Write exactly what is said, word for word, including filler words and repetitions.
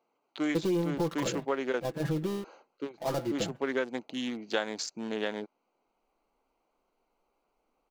তুই তুই সুপারি গাছ শুধু তুই সুপারি গাছ নিয়ে কি জানিস নিয়ে জানিস